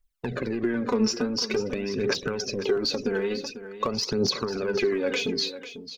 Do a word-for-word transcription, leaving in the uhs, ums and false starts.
Equilibrium constants can be expressed in terms of the rate constants for elementary reactions.